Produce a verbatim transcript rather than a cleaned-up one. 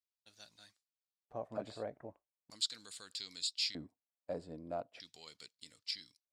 of that name. Apart from I the just, correct one. I'm just going to refer to him as Chew. As in not Chew Boy, but, you know, Chew.